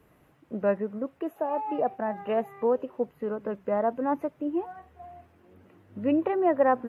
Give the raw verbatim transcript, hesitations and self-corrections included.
Bollywood look के साथ भी अपना ड्रेस बहुत ही खूबसूरत और प्यारा बना सकती हैं। विंटर में अगर आप